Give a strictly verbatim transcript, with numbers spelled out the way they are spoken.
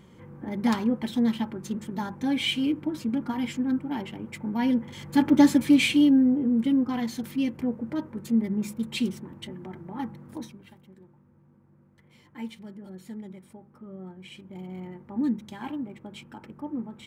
Da, e o persoană așa puțin ciudată și posibil că are și un anturaj aici. Cumva el s-ar putea să fie și genul care să fie preocupat puțin de misticism, acel bărbat, posibil și acest lucru. Aici văd semne de foc și de pământ chiar, deci văd și Capricornul, văd și